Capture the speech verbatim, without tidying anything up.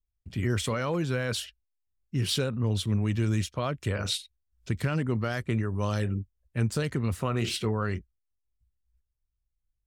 to hear. So I always ask you Sentinels when we do these podcasts to kind of go back in your mind and think of a funny story